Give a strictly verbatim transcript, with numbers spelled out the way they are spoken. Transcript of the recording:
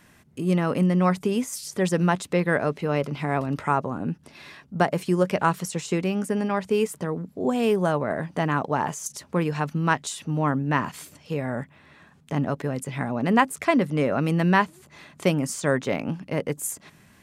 You know, in the Northeast, there's a much bigger opioid and heroin problem. But if you look at officer shootings in the Northeast, they're way lower than out west, where you have much more meth here than opioids and heroin. And that's kind of new. I mean, the meth thing is surging. It, it's